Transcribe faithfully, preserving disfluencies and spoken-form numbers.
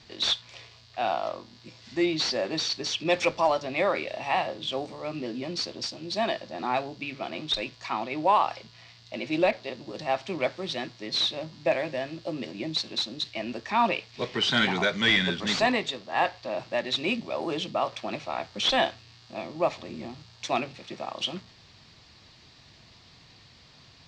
is. Uh, these, uh, this, this metropolitan area has over a million citizens in it, and I will be running, say, county-wide. And if elected, would have to represent this uh, better than a million citizens in the county. What percentage now, of that million is Negro? The percentage of that uh, that is Negro is about twenty-five percent, uh, roughly uh, two hundred fifty thousand.